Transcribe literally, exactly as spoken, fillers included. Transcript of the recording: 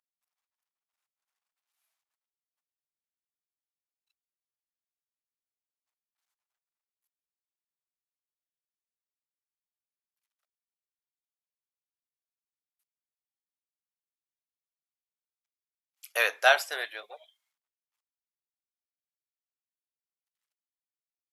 Evet, ders de veriyorlar.